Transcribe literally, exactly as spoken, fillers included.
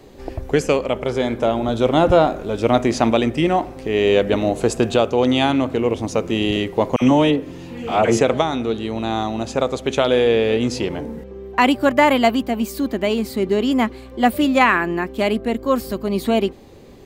Questo rappresenta una giornata, la giornata di San Valentino, che abbiamo festeggiato ogni anno che loro sono stati qua con noi, riservandogli una, una serata speciale insieme. A ricordare la vita vissuta da Elso e Dorina, la figlia Anna, che ha ripercorso con i suoi ricordi